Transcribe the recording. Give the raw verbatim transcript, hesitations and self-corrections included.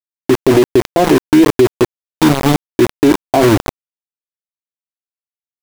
je ne peux pas le dire de ce qui lui était arrivé.